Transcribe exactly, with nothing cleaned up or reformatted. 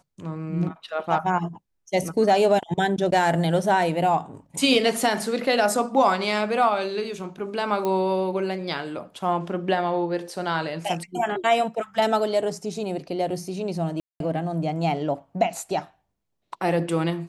non, non ce la fa. Cioè, No. scusa, io poi non mangio carne, lo sai, però Sì, nel senso, perché là so buoni, eh, però il- io ho un problema co- con l'agnello, ho un problema proprio personale, nel senso che... però non hai un problema con gli arrosticini perché gli arrosticini sono di pecora, non di agnello. Bestia. Hai ragione,